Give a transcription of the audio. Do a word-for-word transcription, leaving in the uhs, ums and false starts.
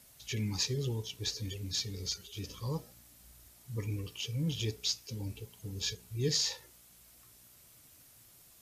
жиырма сегіз, отыз бестен жиырма сегіз алсақ жеті қалады. бір нөл түсіреміз, жетпісті он төртке бөлсек бес.